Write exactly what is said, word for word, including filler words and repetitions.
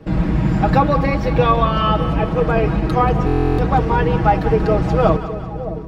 A couple of days ago, um, I put my card, took my money, but I couldn't go through.